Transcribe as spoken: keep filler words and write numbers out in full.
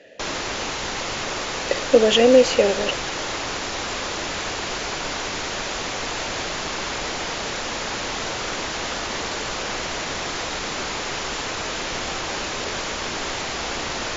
Уважаемый сервер,